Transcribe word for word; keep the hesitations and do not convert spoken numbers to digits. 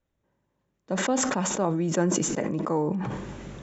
The first cluster of reasons is technical.